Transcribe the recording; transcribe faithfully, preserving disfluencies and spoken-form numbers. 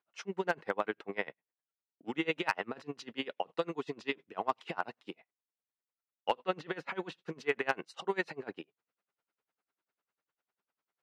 충분한 대화를 통해 우리에게 알맞은 집이 어떤 곳인지 명확히 알았기에 어떤 집에 살고 싶은지에 대한 서로의 생각이